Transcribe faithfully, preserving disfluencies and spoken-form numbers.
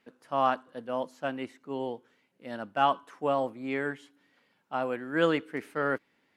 taught adult Sunday school in about twelve years. I would really prefer